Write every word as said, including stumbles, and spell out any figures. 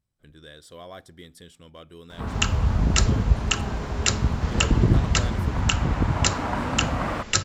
and do that. So I like to be intentional about doing that. So, you know,